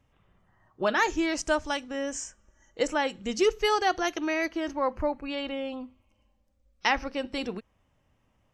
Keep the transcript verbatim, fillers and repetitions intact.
when I hear stuff like this, it's like, did you feel that Black Americans were appropriating African things?